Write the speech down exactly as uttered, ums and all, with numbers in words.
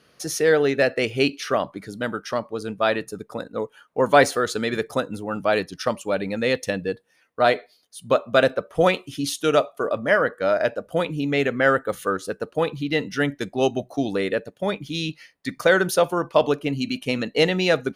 necessarily that they hate Trump, because remember, Trump was invited to the Clinton, or, or vice versa. Maybe the Clintons were invited to Trump's wedding and they attended, right? But but at the point he stood up for America, at the point he made America first, at the point he didn't drink the global Kool-Aid, at the point he declared himself a Republican, he became an enemy of the